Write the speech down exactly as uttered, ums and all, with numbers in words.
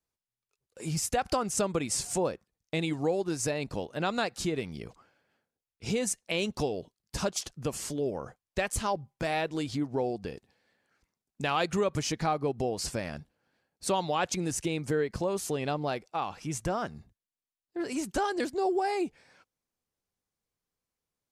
he stepped on somebody's foot and he rolled his ankle. And I'm not kidding you. His ankle touched the floor. That's how badly he rolled it. Now, I grew up a Chicago Bulls fan, so I'm watching this game very closely, and I'm like, oh, he's done. He's done. There's no way.